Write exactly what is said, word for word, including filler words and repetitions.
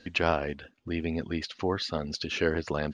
died, leaving at least four sons to share his land.